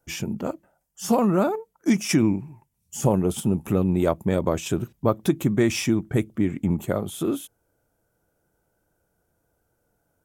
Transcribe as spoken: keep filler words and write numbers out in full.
dışında. Sonra üç yıl sonrasının planını yapmaya başladık. Baktık ki beş yıl pek bir imkansız.